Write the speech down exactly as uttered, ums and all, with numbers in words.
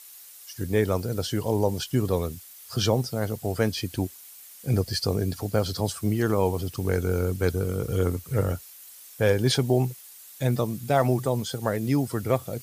stuurt Nederland, en dan sturen alle landen sturen dan een gezant naar zo'n conventie toe. En dat is dan in, volgens mij was het Hans van Mierlo, was het toen bij de, bij de uh, uh, bij Lissabon. En dan, daar moet dan zeg maar een nieuw verdrag uit